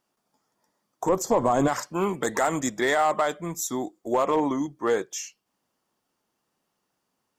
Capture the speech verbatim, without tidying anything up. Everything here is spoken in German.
Kurz vor Weihnachten begannen die Dreharbeiten zu Waterloo Bridge.